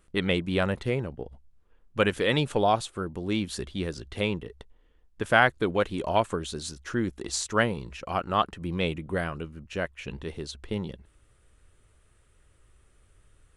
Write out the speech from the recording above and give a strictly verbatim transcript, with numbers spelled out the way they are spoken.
It may be unattainable, but if any philosopher believes that he has attained it, the fact that what he offers as the truth is strange ought not to be made a ground of objection to his opinion.